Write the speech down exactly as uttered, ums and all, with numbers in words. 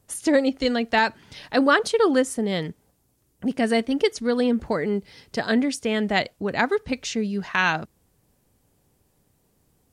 or anything like that. I want you to listen in, because I think it's really important to understand that whatever picture you have,